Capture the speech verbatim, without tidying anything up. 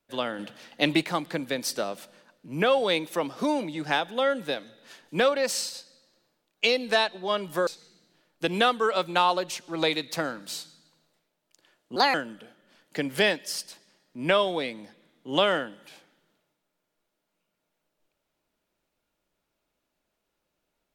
learned and become convinced of, knowing from whom you have learned them. Notice in that one verse the number of knowledge-related terms. Learned, convinced, knowing, learned.